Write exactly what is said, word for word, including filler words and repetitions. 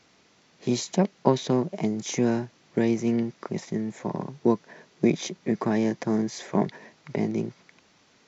his job also ensures raising for work which requires tons from bending